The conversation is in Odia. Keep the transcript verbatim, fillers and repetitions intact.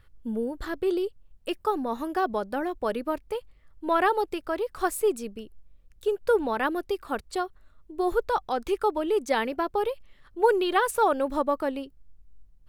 ମୁଁ ଭାବିଲି ଏକ ମହଙ୍ଗା ବଦଳ ପରିବର୍ତ୍ତେ ମରାମତି କରି ଖସିଯିବି, କିନ୍ତୁ ମରାମତି ଖର୍ଚ୍ଚ ବହୁତ ଅଧିକ ବୋଲି ଜାଣିବା ପରେ ମୁଁ ନିରାଶ ଅନୁଭବ କଲି।